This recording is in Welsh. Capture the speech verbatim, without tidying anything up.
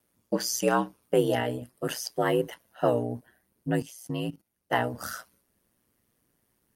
Wsio, beiau, wrthblaid, how, noethni, dewch.